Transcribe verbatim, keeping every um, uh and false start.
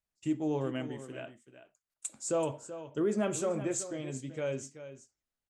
People will remember you for that. So the reason I'm showing this screen is because